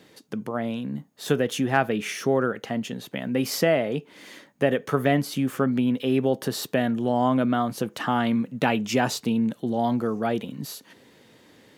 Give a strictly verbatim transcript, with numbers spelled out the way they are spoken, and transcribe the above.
the brain so that you have a shorter attention span. They say that it prevents you from being able to spend long amounts of time digesting longer writings.